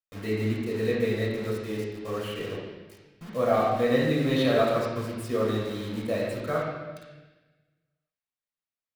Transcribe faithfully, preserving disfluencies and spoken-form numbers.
dei delitti e delle pene piuttosto che si conoscevano. Ora, venendo invece alla trasposizione di, di Tezuka,